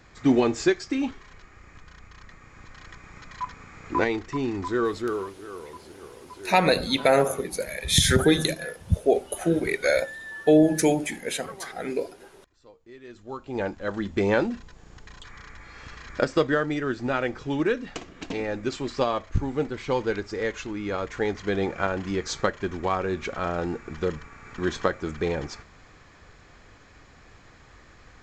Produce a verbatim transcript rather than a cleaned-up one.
Let's do one sixty. nineteen zero zero zero zero。它们一般会在石灰岩或枯萎的欧洲蕨上产卵。So it is working on every band. S W R meter is not included, and this was uh, proven to show that it's actually uh, transmitting on the expected wattage on the respective bands.